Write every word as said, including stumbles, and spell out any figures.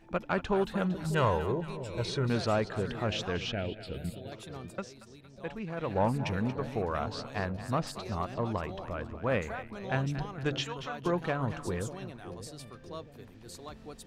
But I told him no, as soon as I could hush their shouts of that we had a long journey before us, and must not alight by the way. And the children broke out with,